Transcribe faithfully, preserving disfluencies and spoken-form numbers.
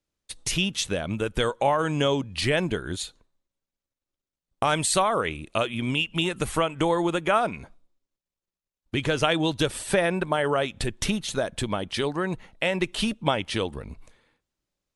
to teach them that there are no genders, I'm sorry. Uh, you meet me at the front door with a gun. Because I will defend my right to teach that to my children and to keep my children.